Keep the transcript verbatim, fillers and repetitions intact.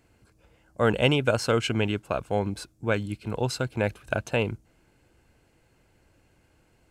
or on any of our social media platforms where you can also connect with our team.